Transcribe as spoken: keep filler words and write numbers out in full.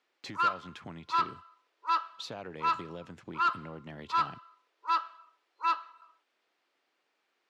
two thousand twenty-two, Saturday of the eleventh week in Ordinary Time.